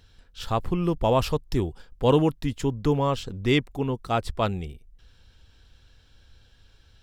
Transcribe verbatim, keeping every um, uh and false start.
সাফল্য পাওয়া সত্ত্বেও পরবর্তী চৌদ্দ মাস দেব কোন কাজ পাননি।